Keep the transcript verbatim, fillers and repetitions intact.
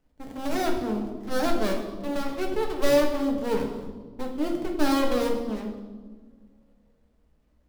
Technology, however, did not take its role in the group, refused to follow their stance.